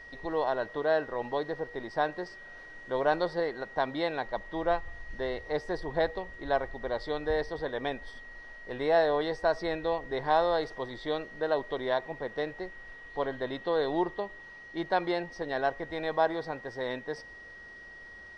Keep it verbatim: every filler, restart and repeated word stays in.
a la altura del romboide fertilizantes, lográndose también la captura de este sujeto y la recuperación de estos elementos. El día de hoy está siendo dejado a disposición de la autoridad competente por el delito de hurto y también señalar que tiene varios antecedentes